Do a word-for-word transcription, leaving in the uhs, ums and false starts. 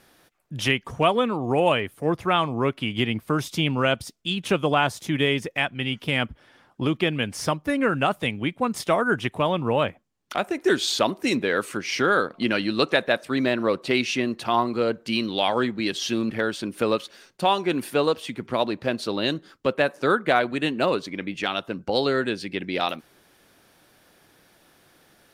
Jaquelin Roy, fourth round rookie, getting first team reps each of the last two days at minicamp. Luke Inman, something or nothing? Week one starter, Jaquelin Roy. I think there's something there for sure. You know, you looked at that three-man rotation, Tonga, Dean Lowry, we assumed Harrison Phillips. Tonga and Phillips, you could probably pencil in. But that third guy, we didn't know. Is it going to be Jonathan Bullard? Is it going to be Adam